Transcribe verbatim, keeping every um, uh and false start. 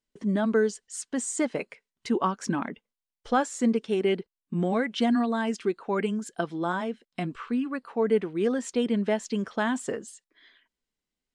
with numbers specific to Oxnard, plus syndicated more generalized recordings of live and pre-recorded real estate investing classes.